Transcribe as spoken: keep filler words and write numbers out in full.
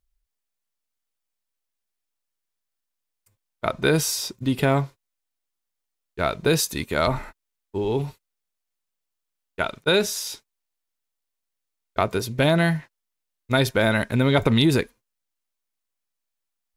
Got this decal. Got this decal. Cool. Got this. Got this banner. Nice banner. And then we got the music.